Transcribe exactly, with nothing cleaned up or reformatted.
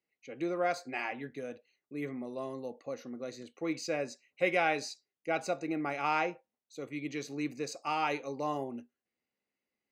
Should I do the rest? Nah, you're good. Leave him alone. A little push from Iglesias. Puig says, hey, guys, got something in my eye. So if you could just leave this eye alone.